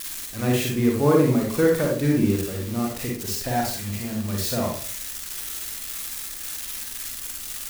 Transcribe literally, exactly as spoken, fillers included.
and I should be avoiding my clear-cut duty if I did not take this task in hand myself.